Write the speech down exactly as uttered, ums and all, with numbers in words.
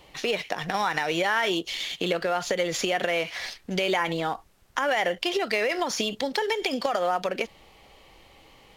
fiestas, ¿no? A Navidad y, y lo que va a ser el cierre del año. A ver, ¿qué es lo que vemos? Y puntualmente en Córdoba, porque